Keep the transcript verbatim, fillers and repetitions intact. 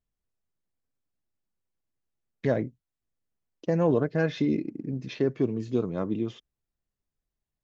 Ya genel olarak her şeyi şey yapıyorum, izliyorum ya, biliyorsun.